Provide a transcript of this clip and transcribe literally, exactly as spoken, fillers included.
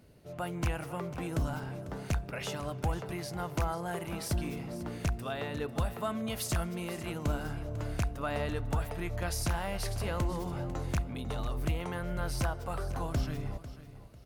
По нервам била, прощала боль, признавала риски. Твоя любовь во мне все мирила. Твоя любовь, прикасаясь к телу, меняла время на запах кожи.